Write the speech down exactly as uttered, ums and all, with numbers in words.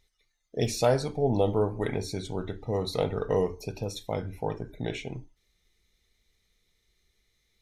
A sizable number of witnesses were deposed under oath to testify before the commission.